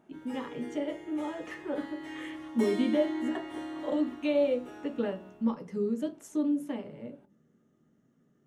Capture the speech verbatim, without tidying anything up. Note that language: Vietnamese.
Ngại chết mất. Buổi đi date rất ok, tức là mọi thứ rất suôn sẻ.